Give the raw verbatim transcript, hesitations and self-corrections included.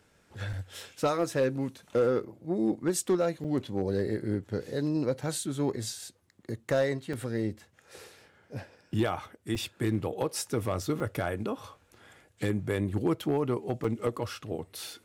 Sag uns, Helmut, äh, wo willst du like gut worden in Eupen? Und was hast du so ist keintje verrät? Ja, ich bin der Otzte, war so kein doch. Und bin gut worden auf ein Öckerstraat.